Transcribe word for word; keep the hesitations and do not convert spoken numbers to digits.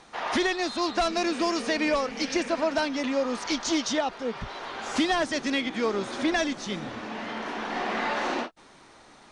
Filenin sultanları zoru seviyor. iki sıfırdan geliyoruz. iki iki yaptık. Final setine gidiyoruz. Final için.